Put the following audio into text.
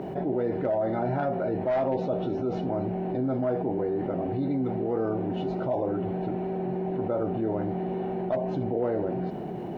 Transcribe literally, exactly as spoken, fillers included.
Microwave going. I have a bottle such as this one in the microwave, and I'm heating the water, which is colored to, for better viewing, up to boiling.